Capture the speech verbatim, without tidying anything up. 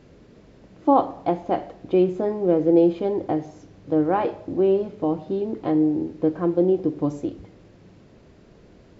Ford accept Jason resignation as the right way for him and the company to proceed